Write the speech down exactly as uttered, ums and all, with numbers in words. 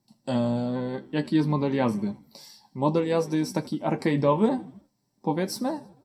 E, jaki jest model jazdy? Model jazdy jest taki arcade'owy, powiedzmy.